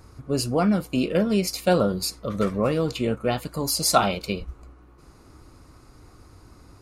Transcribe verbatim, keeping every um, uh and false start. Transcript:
was one of the earliest Fellows of the Royal Geographical Society.